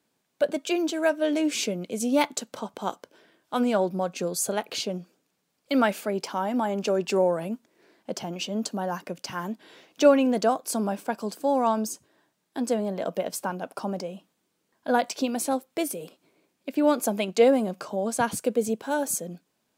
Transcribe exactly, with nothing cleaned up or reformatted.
but the Ginger Revolution is yet to pop up on the old modules selection. In my free time I enjoy drawing, attention to my lack of tan, joining the dots on my freckled forearms, and doing a little bit of stand-up comedy. I like to keep myself busy. If you want something doing, of course, ask a busy person.